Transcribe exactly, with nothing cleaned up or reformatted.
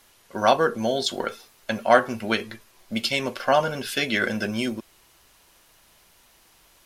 Robert Molesworth, an ardent Whig, became a prominent figure in the new